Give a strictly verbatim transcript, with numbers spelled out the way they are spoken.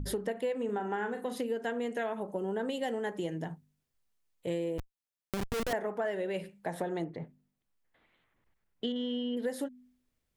resulta que mi mamá me consiguió también trabajo con una amiga en una tienda, eh, una tienda de ropa de bebés, casualmente. Y resulta